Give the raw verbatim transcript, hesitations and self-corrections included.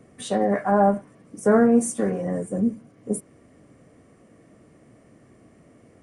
of Zoroastrianism